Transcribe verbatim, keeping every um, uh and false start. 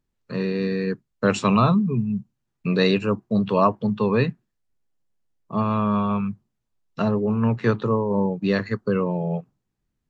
eh, personal, de ir de punto A a punto B. Ah, alguno que otro viaje, pero